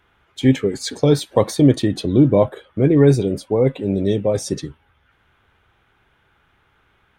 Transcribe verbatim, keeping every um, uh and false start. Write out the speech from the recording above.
Due to its close proximity to Lubbock, many residents work in the nearby city.